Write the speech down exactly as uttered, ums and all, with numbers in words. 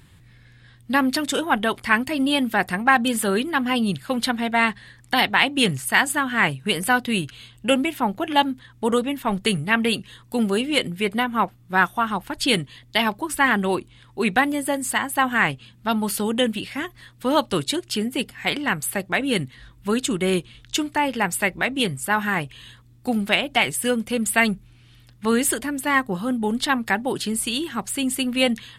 Nằm trong chuỗi hoạt động tháng thanh niên và tháng ba biên giới năm hai nghìn không trăm hai mươi ba, tại bãi biển xã Giao Hải, huyện Giao Thủy, đồn biên phòng Quất Lâm, Bộ đội biên phòng tỉnh Nam Định cùng với Viện Việt Nam học và Khoa học Phát triển, Đại học Quốc gia Hà Nội, Ủy ban Nhân dân xã Giao Hải và một số đơn vị khác phối hợp tổ chức chiến dịch Hãy làm sạch bãi biển với chủ đề chung tay làm sạch bãi biển Giao Hải, cùng vẽ đại dương thêm xanh. Với sự tham gia của hơn bốn trăm cán bộ chiến sĩ, học sinh, sinh viên,